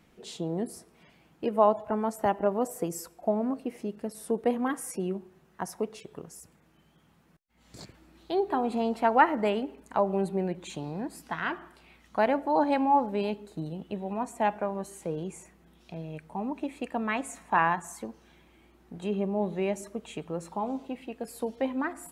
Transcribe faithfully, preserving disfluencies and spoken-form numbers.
e volto para mostrar para vocês como que fica super macio as cutículas. Então, gente, aguardei alguns minutinhos, tá? Agora eu vou remover aqui e vou mostrar para vocês é, como que fica mais fácil de remover as cutículas, como que fica super macio.